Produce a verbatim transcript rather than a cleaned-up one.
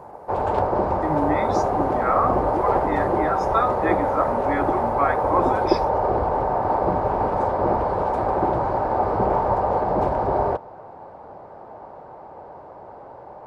Im nächsten Jahr wurde er Erster der Gesamtwertung bei Košice.